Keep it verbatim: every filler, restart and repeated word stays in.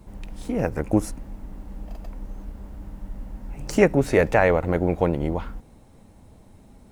เฮียแต่กูเฮียกูเสียใจว่ะทำไมกูเป็นคนอย่างนี้วะ